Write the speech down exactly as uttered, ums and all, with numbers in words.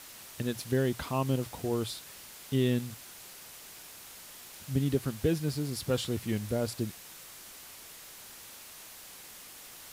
And it's very common, of course, in many different businesses, especially if you invest in